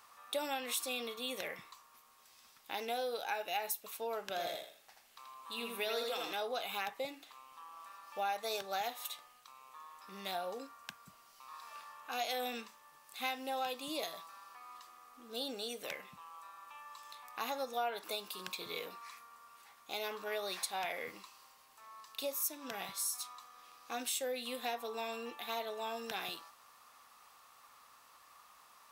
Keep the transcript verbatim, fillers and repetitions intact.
don't understand it either. I know I've asked before, but you, you really, really don't, don't know what happened? Why they left? No. I, um, have no idea. Me neither. I have a lot of thinking to do, and I'm really tired. Get some rest. I'm sure you have a long, had a long night.